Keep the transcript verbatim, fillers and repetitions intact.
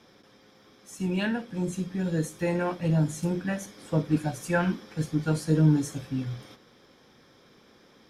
Si bien los principios de Steno eran simples, su aplicación resultó ser un desafío.